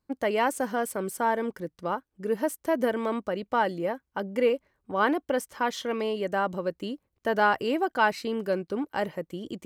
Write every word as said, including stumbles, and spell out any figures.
तया सह संसारं कृत्वा गृहस्थधर्मं परिपाल्य अग्रे वानप्रस्थाश्रमे यदा भवति तदा एव काशीं गन्तुम् अर्हति इति।